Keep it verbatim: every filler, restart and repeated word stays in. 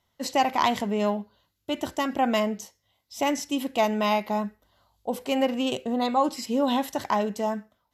een sterke eigen wil, pittig temperament, sensitieve kenmerken of kinderen die hun emoties heel heftig uiten